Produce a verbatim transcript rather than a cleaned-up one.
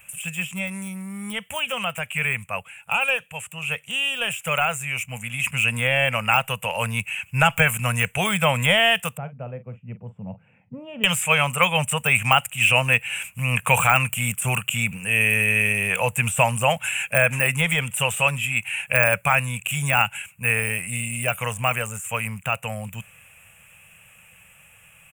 przecież nie, nie, nie pójdą na taki rympał. Ale powtórzę, ileż to razy już mówiliśmy, że nie, no na to to oni na pewno nie pójdą, nie, to tak daleko się nie posuną. Nie wiem swoją drogą, co te ich matki, żony, kochanki, córki yy, o tym sądzą. E, nie wiem, co sądzi e, pani Kinia i yy, jak rozmawia ze swoim tatą.